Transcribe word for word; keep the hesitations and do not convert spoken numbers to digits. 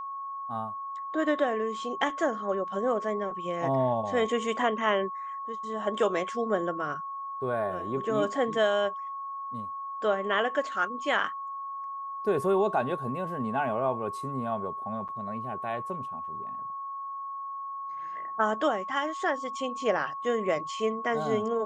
啊？对对对，旅行，哎，正好有朋友在那边，所以哦，就去探探，就是很久没出门了嘛，对，对，一我就一一，趁着，嗯，对，拿了个长假，对，所以我感觉肯定是你那儿有，要不有亲戚，要不有朋友，不可能一下待这么长时间是吧？啊，对，他算是亲戚啦，就是远亲，但是嗯。因为